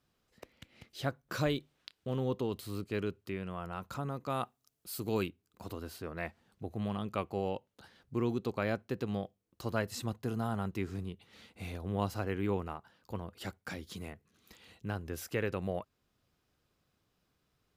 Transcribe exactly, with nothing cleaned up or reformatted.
ひゃっかい物事を続けるっていうのはなかなかすごいことですよね。僕もなんかこうブログとかやってても途絶えてしまってるななんていうふうに、えー、思わされるようなこのひゃっかい記念なんですけれども、